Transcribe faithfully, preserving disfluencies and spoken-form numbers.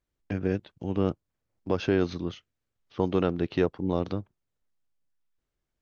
Evet, o da başa yazılır. Son dönemdeki yapımlardan.